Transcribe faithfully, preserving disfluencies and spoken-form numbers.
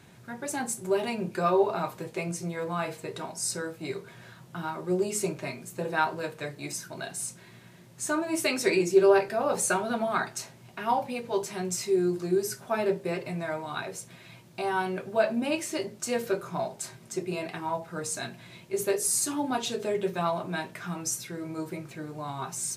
Represents letting go of the things in your life that don't serve you, uh, releasing things that have outlived their usefulness. Some of these things are easy to let go of, some of them aren't. Owl people tend to lose quite a bit in their lives, and what makes it difficult to be an owl person is that so much of their development comes through moving through loss.